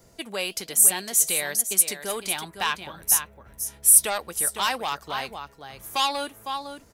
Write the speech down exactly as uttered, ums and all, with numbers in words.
way to descend the stairs is to go down backwards. Start with your I walk leg, followed, followed